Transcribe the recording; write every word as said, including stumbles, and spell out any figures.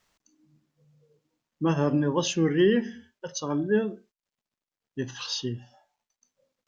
Ma terniḍ asurif, ad teɣliḍ di tfexsit.